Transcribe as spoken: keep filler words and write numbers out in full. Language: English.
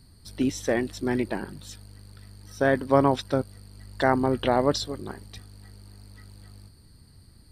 these scents many times," said one of the camel drivers one night.